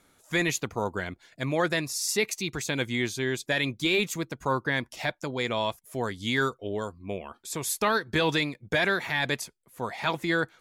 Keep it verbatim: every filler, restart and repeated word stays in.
finish the program, and more than sixty percent of users that engaged with the program kept the weight off for a year or more. So start building better habits for healthier,